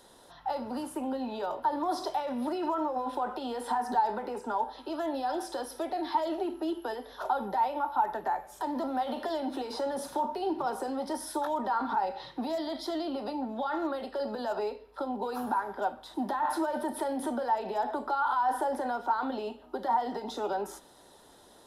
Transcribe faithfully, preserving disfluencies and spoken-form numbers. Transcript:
Every single year. Almost everyone over forty years has diabetes now. Even youngsters, fit and healthy people are dying of heart attacks. And the medical inflation is fourteen percent, which is so damn high. We are literally living one medical bill away from going bankrupt. That's why it's a sensible idea to cover ourselves and our family with a health insurance.